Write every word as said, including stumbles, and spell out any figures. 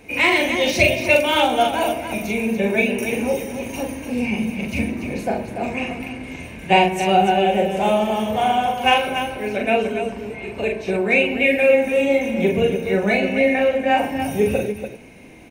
And you shake them all about. You do the ring, hope, hope, and you turn yourself around. That's what it's all about. Here's our nose. You put your ring in your nose in. You put your ring in your nose out. You put